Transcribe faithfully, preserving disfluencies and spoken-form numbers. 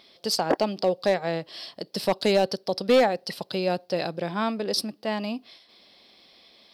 تسعة تم توقيع اتفاقيات التطبيع، اتفاقيات أبراهام بالاسم الثاني.